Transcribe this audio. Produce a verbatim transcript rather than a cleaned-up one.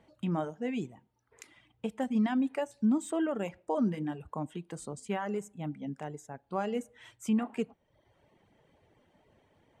y modos de vida. Estas dinámicas no solo responden a los conflictos sociales y ambientales actuales, sino que